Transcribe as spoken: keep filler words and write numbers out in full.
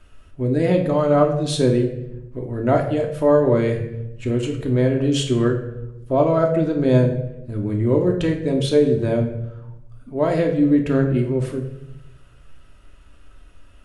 When they had gone out of the city, but were not yet far away, Joseph commanded his steward, "Follow after the men, and when you overtake them, say to them, 'Why have you returned evil for